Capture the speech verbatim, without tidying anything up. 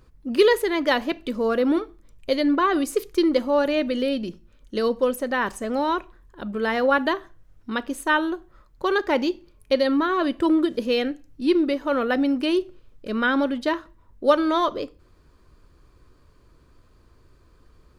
gila Sénégal heɓti hoore mum eɗen mbawi siftinde hooreɓe leydi Léopold Sédar Senghor, Abdoulaye Wade, Macky Sall, kono kadi eɗen mbawi tongude hen yimɓe hono Lamine Gueye e Mamadou Dia wonnoɓe